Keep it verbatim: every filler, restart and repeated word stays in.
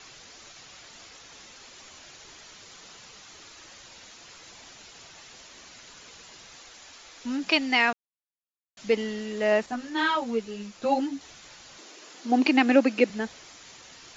ممكن نعمل بالسمنة والثوم، ممكن نعمله بالجبنة.